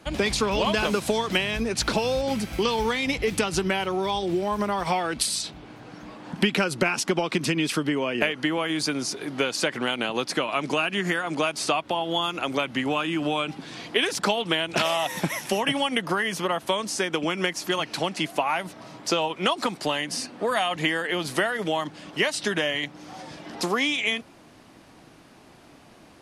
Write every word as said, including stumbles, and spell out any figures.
Thanks for holding Welcome. down the fort, man. It's cold, a little rainy. It doesn't matter. We're all warm in our hearts because basketball continues for B Y U. Hey, B Y U's in the second round now. Let's go. I'm glad you're here. I'm glad softball won. I'm glad B Y U won. It is cold, man. Uh, forty-one degrees, but our phones say the wind makes it feel like twenty-five. So no complaints. We're out here. It was very warm. Yesterday, three inch.